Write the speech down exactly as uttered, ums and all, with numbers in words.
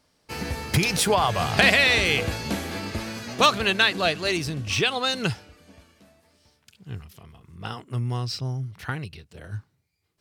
Pete Schwaba. Hey, hey! Welcome to Nightlight, ladies and gentlemen. I don't know if I'm a mountain of muscle. I'm trying to get there.